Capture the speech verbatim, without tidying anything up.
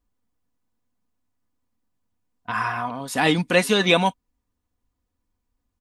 Ah, o sea, hay un precio, digamos,